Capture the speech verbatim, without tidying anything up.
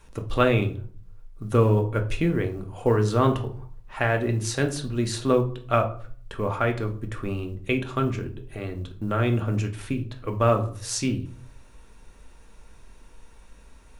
The plane, though appearing horizontal, had insensibly sloped up to a height of between eight hundred and nine hundred feet above the sea.